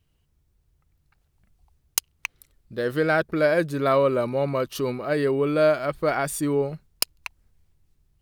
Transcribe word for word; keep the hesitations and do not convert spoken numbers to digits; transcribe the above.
Ɖevi la kple edzilawo le mɔ me tsom eye wolé eƒe asiwo.